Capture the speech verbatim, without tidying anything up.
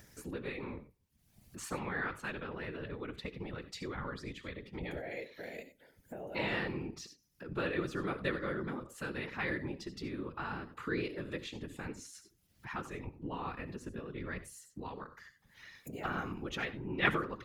living somewhere outside of L A that it would have taken me like two hours each way to commute. Right, right. L A. And, but it was remote. They were going remote. So they hired me to do uh, pre-eviction defense housing law and disability rights law work, yeah. um, which I never looked